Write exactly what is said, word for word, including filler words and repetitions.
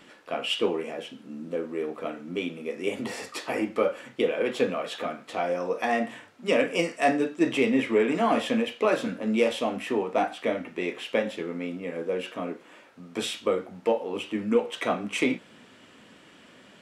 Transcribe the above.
kind of story has no real kind of meaning at the end of the day, but you know, it's a nice kind of tale, and you know, in, and the, the gin is really nice and it's pleasant, and yes, I'm sure that's going to be expensive. I mean, you know, those kind of bespoke bottles do not come cheap.